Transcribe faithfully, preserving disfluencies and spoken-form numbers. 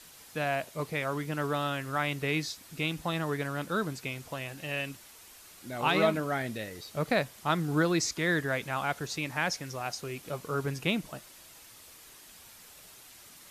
that, okay, are we going to run Ryan Day's game plan or are we going to run Urban's game plan? And no, we're running Ryan Day's. Okay. I'm really scared right now after seeing Haskins last week of Urban's game plan.